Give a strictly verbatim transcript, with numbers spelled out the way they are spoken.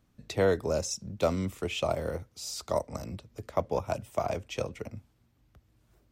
Terregles, Dumfriesshire, Scotland. The couple had five children.